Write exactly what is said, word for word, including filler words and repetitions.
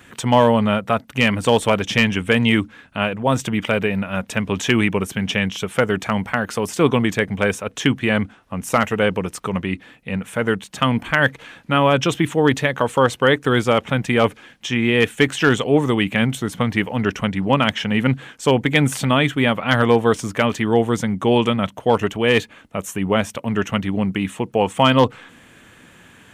tomorrow, and uh, that game has also had a change of venue. Uh, it was to be played in uh, Temple Toohey, but it's been changed to Feathered Town Park, so it's still going to be taking place at two p.m. on Saturday, but it's going to be in Feathered Town Park. Now, uh, just before we take our first break, there is uh, plenty of G A A fixtures over the weekend. There's plenty of under twenty-one action even. So it begins tonight. We have Aherlow versus Galtee Rovers in Golden at quarter to eight. That's the West under twenty-one B football final.